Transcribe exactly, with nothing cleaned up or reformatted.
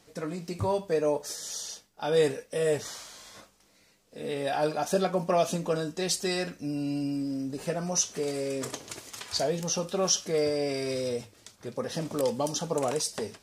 electrolítico, pero a ver, eh, eh, al hacer la comprobación con el tester, mmm, dijéramos que, sabéis vosotros que, que por ejemplo, vamos a probar este,